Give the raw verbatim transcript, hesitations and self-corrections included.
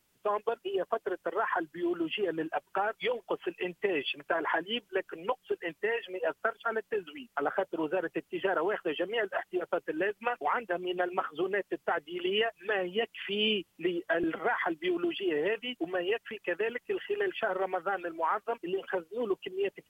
سبتمبر هي فترة الراحة البيولوجية للأبقار، ينقص الإنتاج نتاع الحليب، لكن نقص الإنتاج ما يأثرش على التزويد، على خاطر وزارة التجارة واخدة جميع الاحتياطات اللازمة وعندها من المخزونات التعديلية ما يكفي للراحة البيولوجية هذه، وما يكفي كذلك خلال شهر رمضان المعظم اللي نخزنوا له كميات